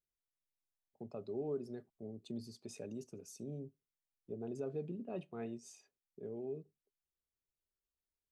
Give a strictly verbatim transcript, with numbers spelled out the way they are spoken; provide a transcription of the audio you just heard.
contadores, né, com times de especialistas assim, e analisar a viabilidade, mas eu